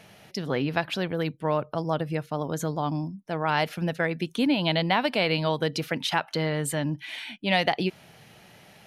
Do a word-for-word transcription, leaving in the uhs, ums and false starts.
You've actually really brought a lot of your followers along the ride from the very beginning and are navigating all the different chapters and, you know, that you